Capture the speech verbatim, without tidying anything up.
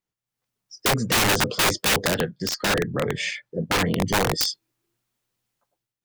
Stig's Den is a place built out of discarded rubbish that Barney enjoys.